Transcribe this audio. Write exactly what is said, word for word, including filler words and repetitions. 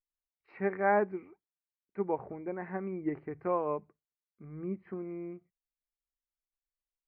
چقدر تو با خوندن همین یک کتاب میتونی